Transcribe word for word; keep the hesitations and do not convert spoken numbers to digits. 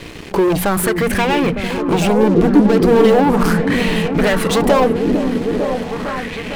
Il fait un sacré travail et je lui mets beaucoup de bâtons dans les roues. Bref, j'étais en...